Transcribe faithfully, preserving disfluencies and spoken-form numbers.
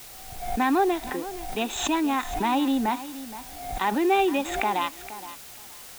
まもなく列車が参ります。危ないですから。